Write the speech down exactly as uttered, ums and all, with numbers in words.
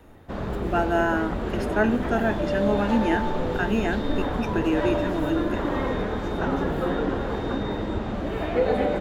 Bada, estralurtarrak izango bagina, agian ikuspegi hori izango genuke.